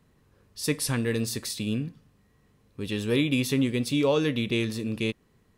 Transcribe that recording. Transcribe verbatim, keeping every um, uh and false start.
six hundred sixteen, which is very decent. You can see all the details in case